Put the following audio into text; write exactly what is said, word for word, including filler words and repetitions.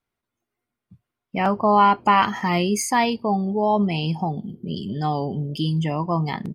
有個亞伯喺西貢窩美紅棉路唔見左個銀包